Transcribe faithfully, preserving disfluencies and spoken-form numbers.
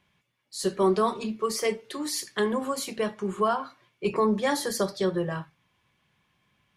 Cependant, ils possèdent tous un nouveau super-pouvoir et comptent bien se sortir de là.